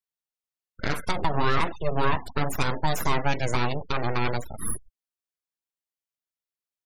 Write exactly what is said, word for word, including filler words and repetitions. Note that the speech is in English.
After the war, he worked on sample server design and analysis.